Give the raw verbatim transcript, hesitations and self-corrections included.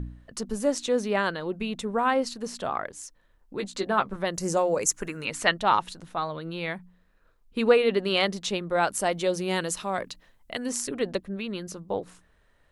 To possess Josiana would be to rise to the stars, which did not prevent his always putting the ascent off to the following year. He waited in the antechamber outside Josiana's heart, and this suited the convenience of both.